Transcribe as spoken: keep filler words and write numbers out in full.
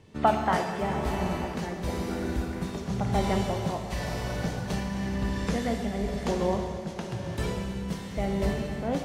pertajam, pertajam, pertajam foto. Saya bikin aja sepuluh dan